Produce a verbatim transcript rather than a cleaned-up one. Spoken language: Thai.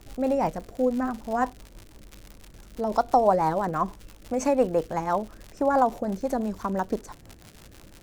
ไม่ได้อยากจะพูดมากเพราะว่าเราก็โตแล้วอะเนาะไม่ใช่เด็กๆแล้วพี่ว่าเราควรที่จะมีความรับผิดชอบ